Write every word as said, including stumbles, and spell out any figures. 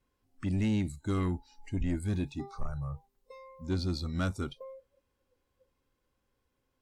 Believe, go to the Avidity Primer. This is a method